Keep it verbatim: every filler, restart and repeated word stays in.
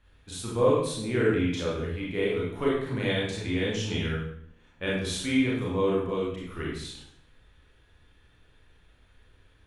As the boats neared each other, he gave a quick command to the engineer, and the speed of the motorboat decreased.